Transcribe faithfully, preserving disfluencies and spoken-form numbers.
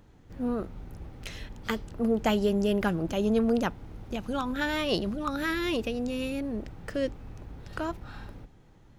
อ่ะมึงใจเย็นๆก่อนมึงใจเย็นๆมึงอย่าอย่าเพิ่งร้องไห้อย่าเพิ่งร้องไห้ใจเย็นๆคือก็